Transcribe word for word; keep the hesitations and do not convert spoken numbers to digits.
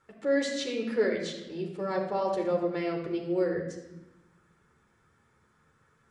At first she encouraged me, for I faltered over my opening words.